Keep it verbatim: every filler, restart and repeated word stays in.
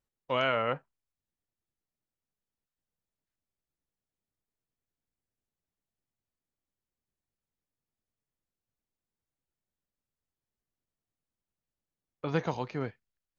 Ouais, ouais, ouais. Ah, d'accord, ok, ouais.